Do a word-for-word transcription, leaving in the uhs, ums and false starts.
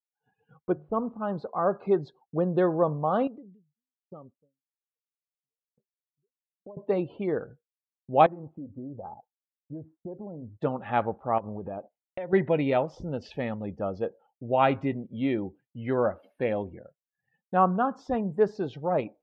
But sometimes our kids, when they're reminded to do something, what they hear, why didn't you do that? Your siblings don't have a problem with that. Everybody else in this family does it. Why didn't you? You're a failure. Now, I'm not saying this is right.